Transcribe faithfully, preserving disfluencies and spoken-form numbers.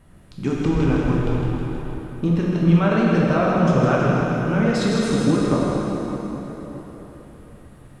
Yo tuve la culpa. Intent- mi madre intentaba consolarla. No había sido su culpa.